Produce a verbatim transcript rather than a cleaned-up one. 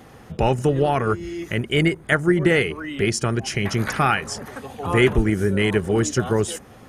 above the water and in it every day based on the changing tides. They believe the native oyster grows